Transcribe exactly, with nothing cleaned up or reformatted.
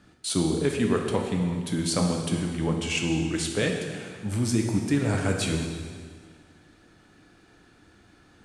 So, if you were talking to someone to whom you want to show respect, vous écoutez la radio.